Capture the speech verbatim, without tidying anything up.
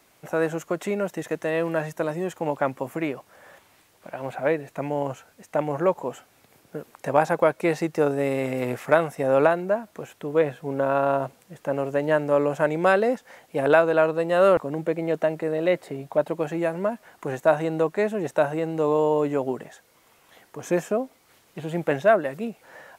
de esos cochinos tienes que tener unas instalaciones como Campofrío. Pero vamos a ver, estamos, estamos locos. Te vas a cualquier sitio de Francia, de Holanda, pues tú ves una... están ordeñando a los animales y al lado del ordeñador, con un pequeño tanque de leche y cuatro cosillas más, pues está haciendo quesos y está haciendo yogures. Pues eso, eso es impensable aquí.